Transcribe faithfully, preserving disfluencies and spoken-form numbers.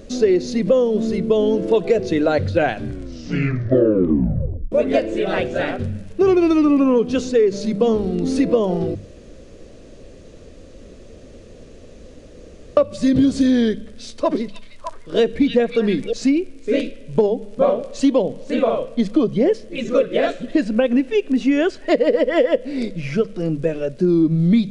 Say Simon, Simon, forgets it like that. Simon. Forgets it like that. No, no, no, no, no, no, no, just say Simon, Simon. Stop the music. Stop it. Repeat after me. Si? Si. Bon. Bon. Si bon. Si bon. It's good, yes? It's good, yes? It's magnifique, messieurs. Je t'embête de meet.